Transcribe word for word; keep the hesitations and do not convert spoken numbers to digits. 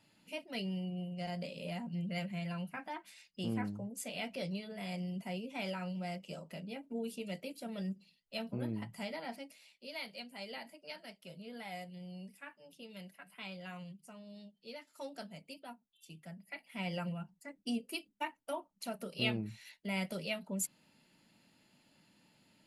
hết mình à, để à, làm hài lòng Pháp đó, Ừ. thì Pháp cũng sẽ kiểu như là thấy hài lòng và kiểu cảm giác vui khi mà tiếp cho mình. Em cũng rất Ừ. thấy rất là thích. Ý là em thấy là thích nhất là kiểu như là ừm, khách khi mình khách hài lòng xong, ý là không cần phải tiếp đâu, chỉ cần khách hài lòng và khách ghi feedback tốt cho tụi em Ừ. là tụi em cũng